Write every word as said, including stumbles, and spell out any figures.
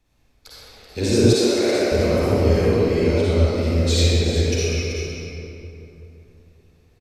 Es de destacar el trabajo de Rodríguez Martínez y de Hechos.